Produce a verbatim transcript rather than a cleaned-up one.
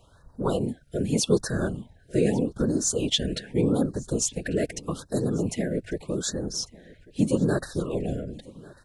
When, on his return, the young police agent remembered this neglect of elementary precautions, he did not feel alarmed.